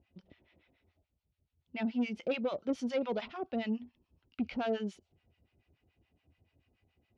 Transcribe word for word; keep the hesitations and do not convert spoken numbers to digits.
Now he's able, this is able to happen because